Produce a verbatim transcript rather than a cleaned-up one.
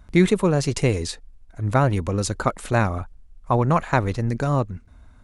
Beautiful as it is, and valuable as a cut flower, I would not have it in the garden.